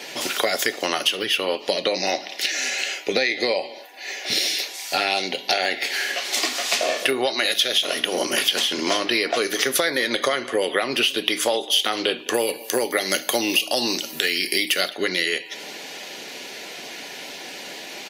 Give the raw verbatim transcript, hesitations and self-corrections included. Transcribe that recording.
It's quite a thick one actually, so, but I don't know. But there you go. And uh, do you want me to test it? I don't want me to test anymore, do you? But if you can find it in the coin program, just the default standard pro program that comes on the eChark Winnie